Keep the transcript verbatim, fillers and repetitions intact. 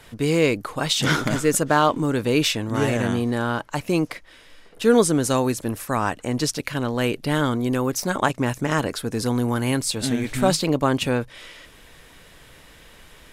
Big question, because it's about motivation, right? Yeah. I mean, uh, I think journalism has always been fraught. And just to kind of lay it down, you know, it's not like mathematics where there's only one answer. So mm-hmm. you're trusting a bunch of